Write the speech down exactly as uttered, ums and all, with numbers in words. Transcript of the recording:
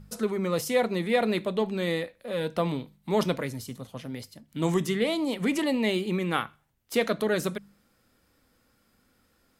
милостливый, милосердный, верный и подобные э, тому. Можно произносить в отхожем месте. Но выделенные, выделенные имена, те, которые запрещены,